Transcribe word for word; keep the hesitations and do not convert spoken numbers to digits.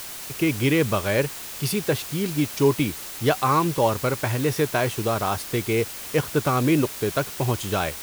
के गिरे बगैर किसी तश्कील की चोटी या आम तौर पर पहले से तयशुदा रास्ते के इख्तितामी नुक़्ते तक पहुँच जाए।